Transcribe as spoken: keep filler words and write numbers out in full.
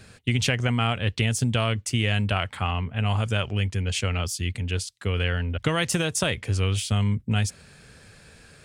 You can check them out at dancing dog t n dot com, and I'll have that linked in the show notes so you can just go there and go right to that site because those are some nice